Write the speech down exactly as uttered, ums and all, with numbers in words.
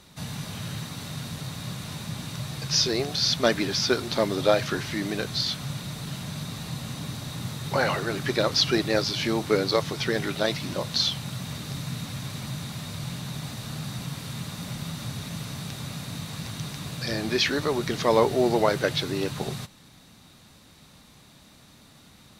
It seems, maybe at a certain time of the day for a few minutes. Wow, we're really picking up speed now as the fuel burns off with three hundred eighty knots. And this river we can follow all the way back to the airport.